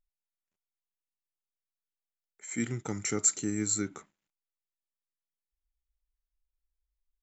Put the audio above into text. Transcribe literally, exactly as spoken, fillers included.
фильм камчатский язык